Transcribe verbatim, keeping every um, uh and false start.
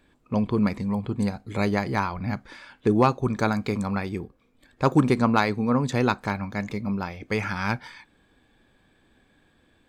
ลงทุนหมายถึงลงทุนระยะยาวนะครับหรือว่าคุณกำลังเก็งกำไรอยู่ถ้าคุณเก็งกำไรคุณก็ต้องใช้หลักการของการเก็งกำไรไปหา